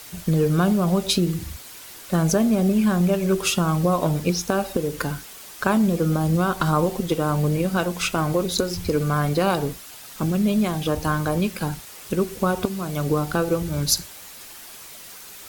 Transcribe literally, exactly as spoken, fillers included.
nibimanywaho ki Tanzania n'ihanga ririkushangwa omu East Africa kandi nirimanywa ahabw'okugira ngu niyo harikushangwa orusozi Kilimanjaro hamwe n'enyanja Tanganyika erikukwata omwanya gwa kabiri omu nsi.